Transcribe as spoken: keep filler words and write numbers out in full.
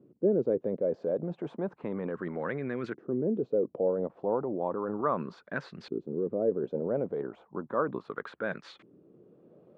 Then, as I think I said, Mister Smith came in every morning, and there was a tremendous outpouring of Florida water and rums, essences and revivers and renovators, regardless of expense.